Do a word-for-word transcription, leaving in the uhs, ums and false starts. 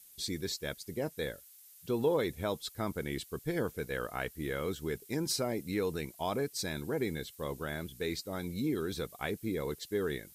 See the steps to get there. Deloitte helps companies prepare for their I P Os with insight-yielding audits and readiness programs based on years of I P O experience.